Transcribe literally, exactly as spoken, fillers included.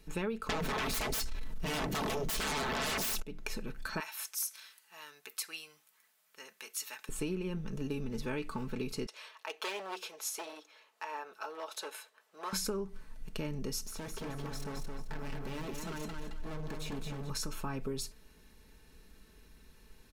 very convoluted uh, lentils, big sort of clefts um, between the bits of epithelium, and the lumen is very convoluted. Again, we can see um, a lot of muscle. Again, there's circular muscle around the outside, longitudinal muscle fibres.